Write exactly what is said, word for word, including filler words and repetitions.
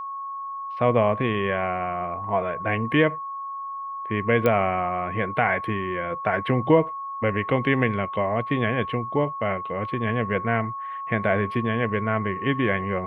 Sau đó thì à, họ lại đánh tiếp. Thì bây giờ hiện tại thì à, tại Trung Quốc, bởi vì công ty mình là có chi nhánh ở Trung Quốc và có chi nhánh ở Việt Nam. Hiện tại thì chi nhánh ở Việt Nam thì ít bị ảnh hưởng